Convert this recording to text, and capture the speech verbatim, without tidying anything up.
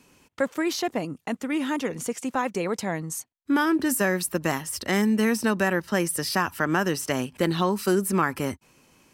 for free shipping and three sixty-five day returns. Mom deserves the best, and there's no better place to shop for Mother's Day than Whole Foods Market.